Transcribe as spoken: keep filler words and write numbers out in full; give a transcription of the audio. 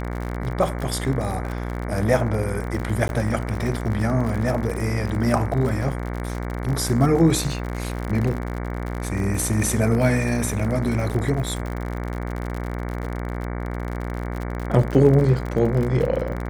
Ils partent parce que bah, euh, l'herbe est plus verte ailleurs peut-être, ou bien euh, l'herbe est de meilleur goût ailleurs. Donc c'est malheureux aussi. Mais bon, c'est c'est- c'est la loi, c'est la loi de la concurrence. Alors pour rebondir, pour rebondir, euh,